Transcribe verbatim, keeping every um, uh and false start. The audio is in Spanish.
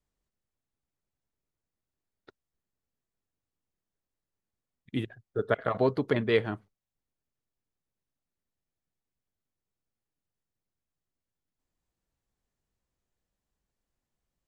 Y ya, se te acabó tu pendeja.